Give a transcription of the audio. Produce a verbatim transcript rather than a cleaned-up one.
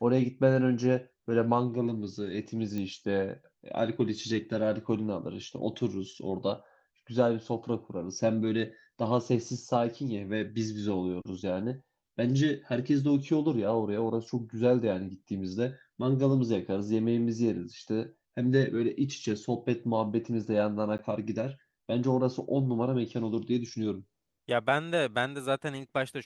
Oraya gitmeden önce böyle mangalımızı, etimizi işte alkol içecekler alkolünü alır işte otururuz orada. Güzel bir sofra kurarız. Hem böyle daha sessiz sakin ya ve biz bize oluyoruz yani. Bence herkes de okey olur ya oraya. Orası çok güzeldi yani gittiğimizde. Mangalımızı yakarız, yemeğimizi yeriz işte. Hem de böyle iç içe sohbet muhabbetimiz de yandan akar gider. Bence orası on numara mekan olur diye düşünüyorum. Ya ben de ben de zaten ilk başta